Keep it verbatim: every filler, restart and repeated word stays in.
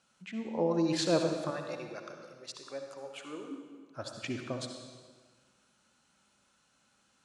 Did you or the servant find any weapon in Mister Glenthorpe's room? Asked the Chief Constable.